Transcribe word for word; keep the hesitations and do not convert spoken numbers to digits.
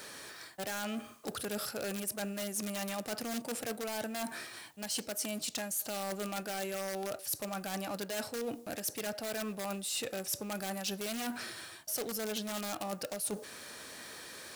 ran, u których niezbędne jest zmienianie opatrunków regularne. Nasi pacjenci często wymagają wspomagania oddechu respiratorem bądź wspomagania żywienia. Są uzależnione od osób